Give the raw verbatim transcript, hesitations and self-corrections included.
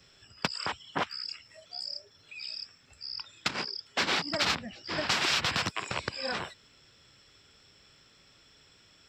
इधर इधर